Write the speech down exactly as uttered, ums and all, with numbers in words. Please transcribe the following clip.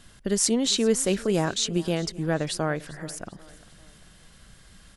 But as soon as she was safely out, she began to be rather sorry for herself.